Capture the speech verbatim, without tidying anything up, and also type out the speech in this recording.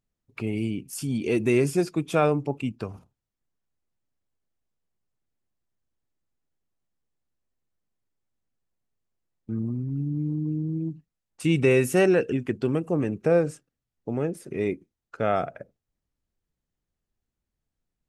Ok, sí, eh, de ese he escuchado un poquito. Mm, sí, de ese el, el que tú me comentas, ¿cómo es? Eh, ca-